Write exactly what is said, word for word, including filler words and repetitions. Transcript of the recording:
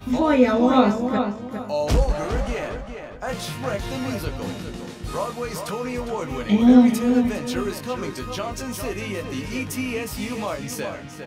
Voia, voia, all over again at Shrek the Musical. Broadway's Tony Award-winning fairy tale adventure is coming to Johnson City at the E T S U Martin Center.